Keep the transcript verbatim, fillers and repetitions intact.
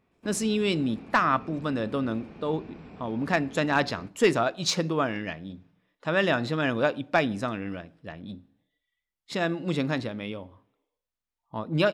那是因为你大部分的人都能都好，我们看专家讲，最少要一千多万人染疫，台湾两千万人口要一半以上的人染染疫，现在目前看起来没有。哦，你要